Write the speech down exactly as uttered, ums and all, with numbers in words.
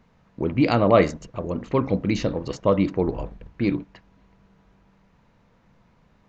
will be analyzed upon full completion of the study follow-up period.